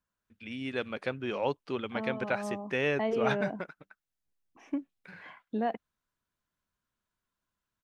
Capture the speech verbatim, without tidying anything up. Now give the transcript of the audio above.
ليه لما كان بيعط ولما كان بتاع اه ستات و... ايوه. لا